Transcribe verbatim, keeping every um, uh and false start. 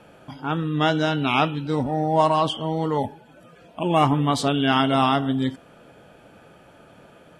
محمدا عبده ورسوله. اللهم صل على عبدك